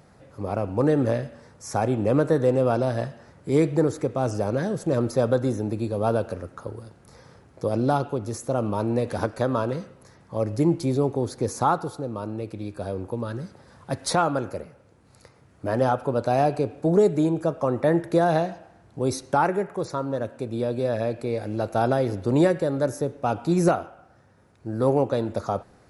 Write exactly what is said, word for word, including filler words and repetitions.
हमारा मुनिम है, सारी नेमतें देने वाला है, एक दिन उसके पास जाना है, उसने हमसे अबदी ज़िंदगी का वादा कर रखा हुआ है। तो अल्लाह को जिस तरह मानने का हक़ है माने, और जिन चीज़ों को उसके साथ उसने मानने के लिए कहा है उनको माने, अच्छा अमल करें। मैंने आपको बताया कि पूरे दीन का कंटेंट क्या है, वो इस टारगेट को सामने रख के दिया गया है कि अल्लाह ताला इस दुनिया के अंदर से पाकीज़ा लोगों का इंतखाब